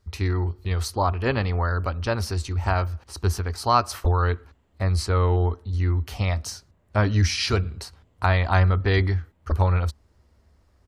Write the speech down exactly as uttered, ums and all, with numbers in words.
to, you know, slot it in anywhere, but in Genesis you have specific slots for it, and so you can't, uh, you shouldn't. I, I'm a big proponent of